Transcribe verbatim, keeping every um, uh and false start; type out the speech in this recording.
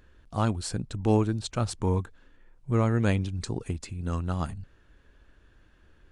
I was sent to board in Strasbourg, where I remained until eighteen oh nine.